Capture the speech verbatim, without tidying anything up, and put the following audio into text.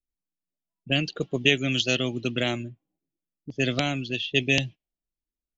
"Prędko pobiegłem za róg do bramy i zerwałem z siebie